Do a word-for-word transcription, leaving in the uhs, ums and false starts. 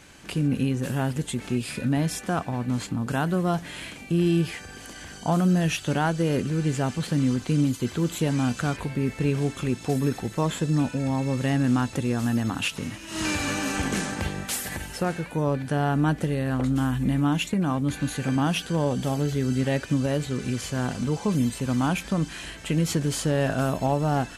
iz različitih mesta, odnosno gradova, i onome što rade ljudi zaposleni u tim institucijama kako bi privukli publiku, posebno u ovo vreme materijalne nemaštine. Svakako da materijalna nemaština, odnosno siromaštvo, dolazi u direktnu vezu i sa duhovnim siromaštvom. Čini se da se ova